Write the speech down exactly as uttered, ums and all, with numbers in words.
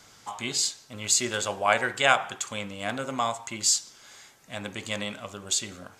mouthpiece, and you see there's a wider gap between the end of the mouthpiece and the beginning of the receiver.